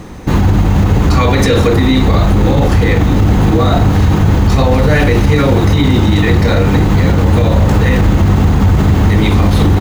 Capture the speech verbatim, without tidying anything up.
เขาไปเจอคนที่ดีกว่าผมว่าโอเคหรือว่าเขาได้ไปเที่ยวที่ดีๆด้วยกันอะไรเงี้ยแล้วก็ได้ได้มีความสุข